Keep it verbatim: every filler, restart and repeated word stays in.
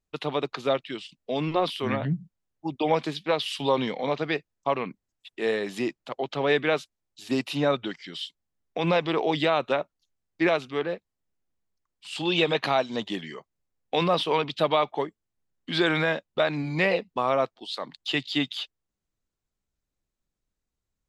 tavada kızartıyorsun. Ondan Hı sonra hı. bu domates biraz sulanıyor. Ona tabii pardon e, ze- ta- o tavaya biraz zeytinyağı döküyorsun. Onlar böyle o yağda biraz böyle sulu yemek haline geliyor. Ondan sonra onu bir tabağa koy. Üzerine ben ne baharat bulsam, kekik,